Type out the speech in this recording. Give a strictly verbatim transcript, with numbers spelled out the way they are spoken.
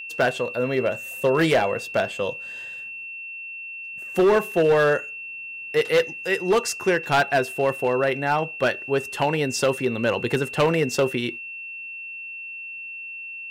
special, and then we have a three-hour special. four four, it, it it looks clear-cut as four four right now, but with Tony and Sophie in the middle. Because if Tony and Sophie